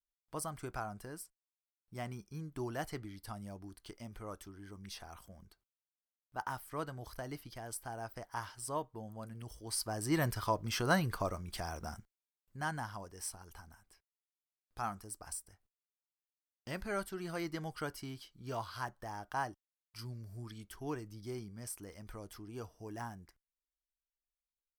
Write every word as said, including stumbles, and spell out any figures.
بازم توی پرانتز، یعنی این دولت بریتانیا بود که امپراتوری رو میچرخوند و افراد مختلفی که از طرف احزاب به عنوان نخست وزیر انتخاب میشدن این کار رو میکردن، نه نهاد سلطنت. پرانتز بسته. امپراتوری های دموکراتیک یا حداقل جمهوری طور دیگه‌ای مثل امپراتوری هلند